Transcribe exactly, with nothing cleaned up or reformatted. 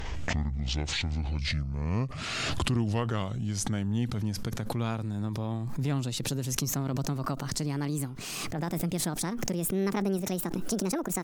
którego zawsze wychodzimy, który, uwaga, jest najmniej pewnie spektakularny, no bo wiąże się przede wszystkim z tą robotą w okopach, czyli analizą. Prawda? To jest ten pierwszy obszar, który jest naprawdę niezwykle istotny. Dzięki naszemu kursowi